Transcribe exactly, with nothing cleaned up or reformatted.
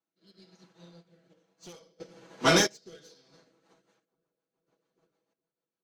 So my next question